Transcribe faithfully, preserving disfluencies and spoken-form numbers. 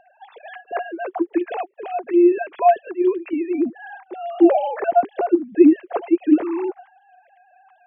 advice that you were giving. Because of this particular